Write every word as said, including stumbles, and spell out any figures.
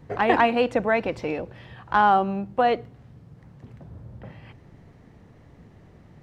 I, I hate to break it to you. Um, but